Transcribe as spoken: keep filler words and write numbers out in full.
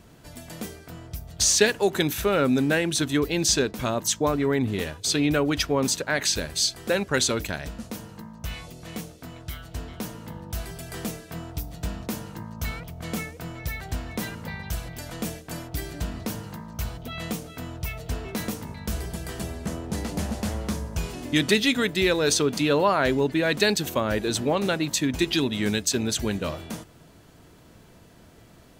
Set or confirm the names of your insert paths while you're in here so you know which ones to access, then press OK. Your DigiGrid D L S or D L I will be identified as one ninety-two digital units in this window.